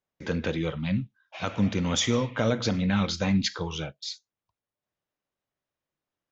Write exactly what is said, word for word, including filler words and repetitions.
anteriorment, a continuació cal examinar els danys causats.